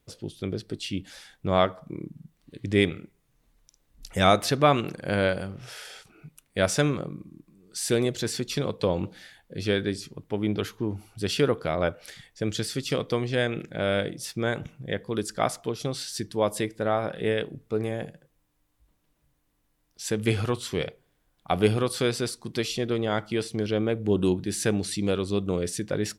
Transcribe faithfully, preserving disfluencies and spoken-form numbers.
spoustu nebezpečí. No a kdy já třeba, já jsem silně přesvědčen o tom, že teď odpovím trošku ze široka, ale jsem přesvědčen o tom, že jsme jako lidská společnost v situaci, která je úplně se vyhrocuje. A vyhrocuje se skutečně do nějakého, směřujeme k bodu, kdy se musíme rozhodnout, jestli tady